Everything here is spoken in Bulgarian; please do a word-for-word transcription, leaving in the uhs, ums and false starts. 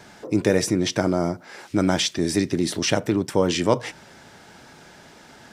интересни неща на, на нашите зрители и слушатели от твоя живот.